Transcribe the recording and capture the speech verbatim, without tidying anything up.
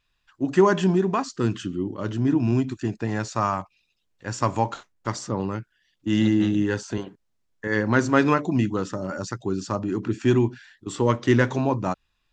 O que eu admiro bastante, viu? Admiro muito quem tem essa, essa vocação, né? Uhum. E assim, é, mas, mas não é comigo essa, essa coisa, sabe? Eu prefiro, eu sou aquele acomodado.